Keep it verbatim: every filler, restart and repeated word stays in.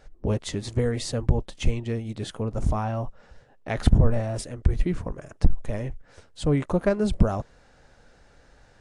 which is very simple to change it. You just go to the file, export as M P three format. Okay, so you click on this browse.